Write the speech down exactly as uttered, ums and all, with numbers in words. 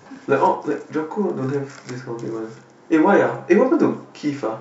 like all like Jocko don't have this kind of thing one. Eh why ah eh what happen to Keith ah